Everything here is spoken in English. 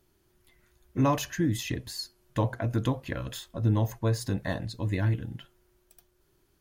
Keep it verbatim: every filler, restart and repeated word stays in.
Large cruise ships dock at the dockyard at the northwestern end of the island.